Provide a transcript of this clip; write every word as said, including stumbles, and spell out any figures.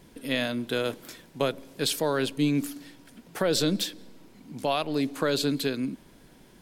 And uh, but as far as being present, bodily present, and